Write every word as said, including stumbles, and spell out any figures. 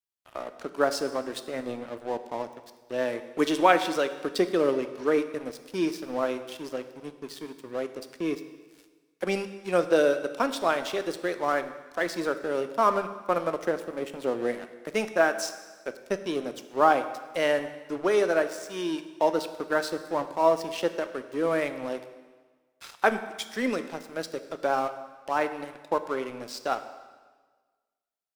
uh, progressive understanding of world politics today, which is why she's like particularly great in this piece and why she's like uniquely suited to write this piece. I mean, you know, the, the punchline, she had this great line, crises are fairly common, fundamental transformations are rare. I think that's, that's pithy and that's right. And the way that I see all this progressive foreign policy shit that we're doing, like, I'm extremely pessimistic about Biden incorporating this stuff.